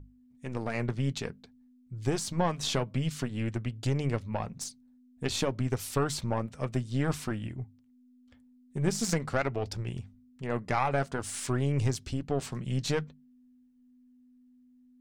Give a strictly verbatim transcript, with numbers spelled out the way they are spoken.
in the land of Egypt. This month shall be for you the beginning of months. It shall be the first month of the year for you. And this is incredible to me. You know, God, after freeing his people from Egypt,